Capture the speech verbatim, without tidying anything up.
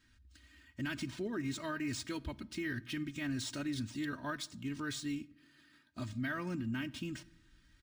In nineteen forty, he's already a skilled puppeteer. Jim began his studies in theater arts at the University of Maryland in nineteen